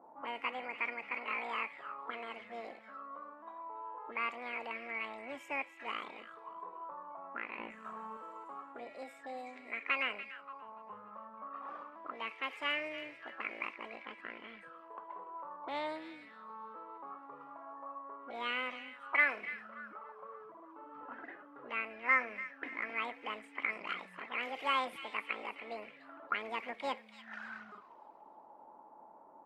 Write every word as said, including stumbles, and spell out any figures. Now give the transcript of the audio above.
dari tadi muter-muter nggak lihat energi barnya udah mulai nyusut guys. Harus diisi makanan. Udah kacang, kita tambah lagi kacangnya. Oke, biar strong dan long, long life dan strong guys. Oke lanjut guys, kita panjat tebing, panjat bukit.